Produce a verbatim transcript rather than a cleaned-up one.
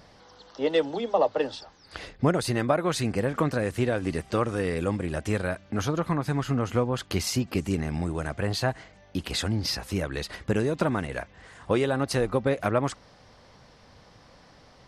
tiene muy mala prensa. Bueno, sin embargo, sin querer contradecir al director de El hombre y la tierra, nosotros conocemos unos lobos que sí que tienen muy buena prensa y que son insaciables, pero de otra manera. Hoy en la noche de COPE hablamos